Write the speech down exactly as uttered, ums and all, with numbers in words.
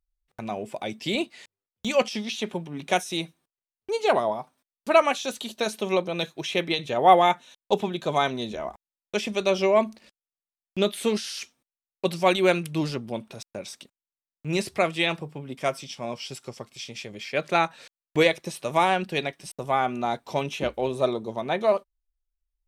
kanałów I T i oczywiście po publikacji nie działała. W ramach wszystkich testów robionych u siebie działała, opublikowałem, nie działa. Co się wydarzyło? No cóż, odwaliłem duży błąd testerski. Nie sprawdziłem po publikacji, czy ono wszystko faktycznie się wyświetla, bo jak testowałem, to jednak testowałem na koncie ozalogowanego